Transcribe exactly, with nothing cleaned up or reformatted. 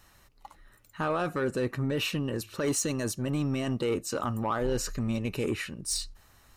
However, the Commission is placing as many mandates on wireless communications.